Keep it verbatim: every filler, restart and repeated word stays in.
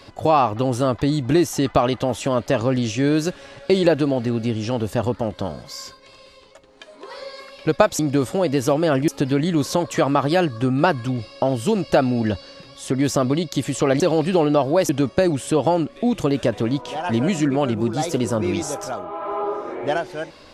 Croire dans un pays blessé par les tensions interreligieuses et il a demandé aux dirigeants de faire repentance. Le pape signe de front est désormais un lieu de l'île au sanctuaire marial de Madou, en zone tamoule. Ce lieu symbolique qui fut sur la liste est rendu dans le nord-ouest de paix où se rendent, outre les catholiques, les musulmans, les bouddhistes et les hindouistes.